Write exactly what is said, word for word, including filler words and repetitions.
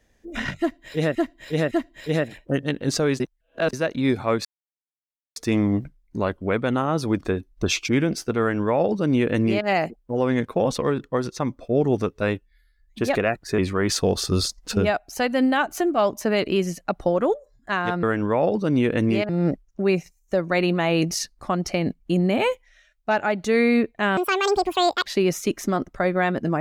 yeah, yeah, yeah. And, and so is, it, is that you hosting like webinars with the, the students that are enrolled and you and you're yeah. following a course, or or is it some portal that they just yep. get access to these resources to? Yep. So the nuts and bolts of it is a portal. Um, you're enrolled and you and you yeah, with the ready-made content in there. But I do. Um, so I'm running people through actually a six-month program at the moment.